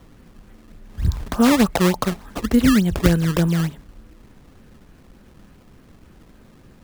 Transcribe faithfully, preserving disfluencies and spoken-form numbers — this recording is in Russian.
Клава Кока, забери меня пьяную домой.